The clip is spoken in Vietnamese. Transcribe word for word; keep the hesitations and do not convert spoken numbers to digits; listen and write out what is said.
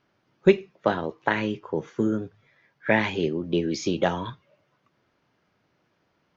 Huých vào tay của Phương ra hiệu điều gì đó